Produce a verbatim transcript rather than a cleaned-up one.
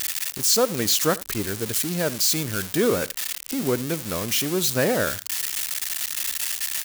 It suddenly struck Peter that if he hadn't seen her do it, he wouldn't have known she was there.